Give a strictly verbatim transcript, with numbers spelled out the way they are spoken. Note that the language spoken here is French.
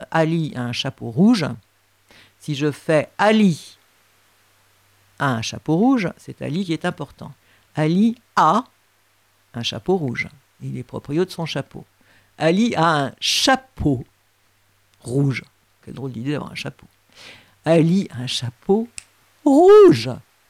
Ali a un chapeau rouge, si je fais Ali a un chapeau rouge, c'est Ali qui est important. Ali a un chapeau rouge. Il est proprio de son chapeau. Ali a un chapeau rouge. Quelle drôle d'idée d'avoir un chapeau. Ali a un chapeau rouge.